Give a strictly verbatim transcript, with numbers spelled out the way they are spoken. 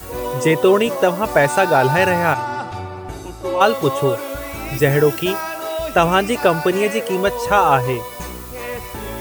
जेतोणीकि तव्हां पैसा ॻाल्हाए रहिया आहियो, सुवाल पुछो, जहिड़ोकि तव्हां जी कंपनीअ जी क़ीमत छा आहे।